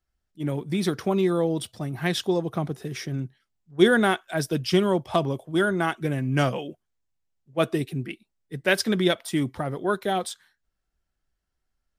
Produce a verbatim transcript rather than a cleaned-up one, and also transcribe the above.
You know, these are twenty year olds playing high school level competition. We're not, as the general public, we're not going to know what they can be. If that's going to be up to private workouts,